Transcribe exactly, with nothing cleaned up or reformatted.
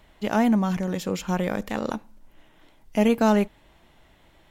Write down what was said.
ja aina mahdollisuus harjoitella. Erika oli